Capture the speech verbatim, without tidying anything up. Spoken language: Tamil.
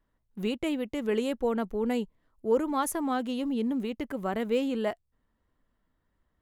வீட்டை விட்டு வெளியே போன பூனை ஒரு மாசம் ஆகியும் இன்னும் வீட்டுக்கு வரவே இல்ல.